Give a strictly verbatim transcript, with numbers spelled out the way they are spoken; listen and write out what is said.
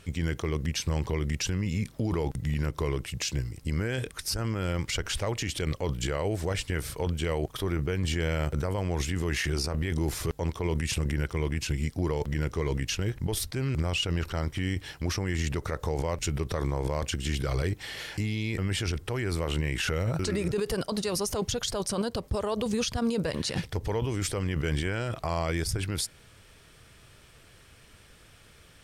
ginekologiczno-onkologicznymi i uroginekologicznymi. I my chcemy przekształcić ten oddział właśnie w oddział, który będzie dawał możliwość zabiegów onkologiczno-ginekologicznych i uroginekologicznych, bo z tym nasze mieszkanki muszą jeździć do Krakowa, czy do Tarnowa, czy gdzieś dalej. I myślę, że to jest ważniejsze. Czyli gdyby ten oddział został przekształcony, to porodów już tam nie będzie. To porodów już tam nie będzie, a jesteśmy w